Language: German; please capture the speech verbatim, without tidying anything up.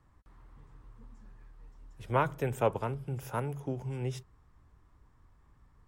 Ich mag den verbrannten Pfannkuchen nicht.